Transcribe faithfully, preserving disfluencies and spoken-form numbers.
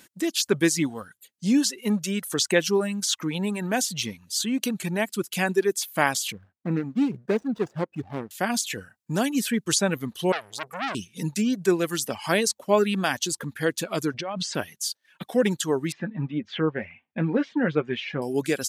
Ditch the busy work. Use Indeed for scheduling, screening, and messaging so you can connect with candidates faster. And Indeed doesn't just help you hire faster. ninety-three percent of employers agree Indeed delivers the highest quality matches compared to other job sites, according to a recent Indeed survey. And listeners of this show will get a